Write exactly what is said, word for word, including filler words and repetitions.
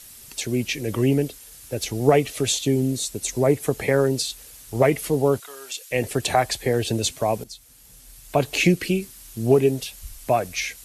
to reach an agreement that's right for students, that's right for parents, right for workers, and for taxpayers in this province. But C U P E wouldn't budge.